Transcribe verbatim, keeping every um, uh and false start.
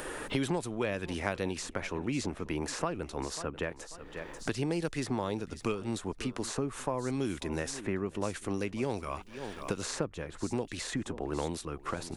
He was not aware that he had any special reason for being silent on the subject, but he made up his mind that the Burtons were people so far removed in their sphere of life from Lady Ongar that the subject would not be suitable in Onslow Crescent.